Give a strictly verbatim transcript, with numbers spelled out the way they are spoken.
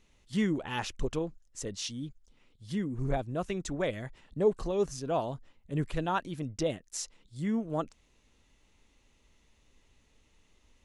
"You, Ashputtel," said she, "you who have nothing to wear, no clothes at all, and who cannot even dance, you want